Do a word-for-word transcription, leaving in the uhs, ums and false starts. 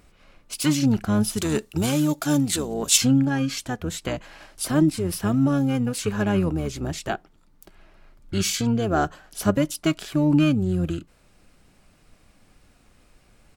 出自に関する名誉感情を侵害したとしてさんじゅうさんまんえんの支払いを命じました。一審では差別的表現により